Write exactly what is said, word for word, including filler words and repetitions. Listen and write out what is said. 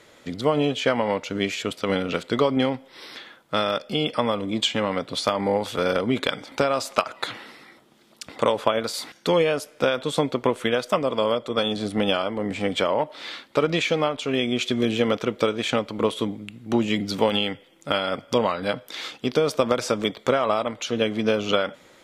dzwonić. Ja mam oczywiście ustawione, że w tygodniu i analogicznie mamy to samo w weekend. Teraz tak. Profiles. Tu, jest, tu są te profile standardowe, tutaj nic nie zmieniałem, bo mi się nie chciało. Traditional, czyli jeśli wyjdziemy tryb traditional, to po prostu budzik dzwoni e, normalnie. I to jest ta wersja with prealarm, czyli jak widać, że